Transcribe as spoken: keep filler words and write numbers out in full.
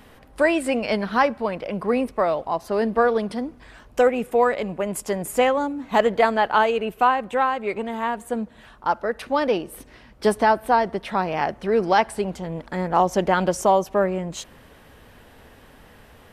Freezing in High Point and Greensboro, also in Burlington. thirty-four in Winston-Salem. Headed down that I eighty-five drive, you're going to have some upper twenties just outside the Triad through Lexington and also down to Salisbury and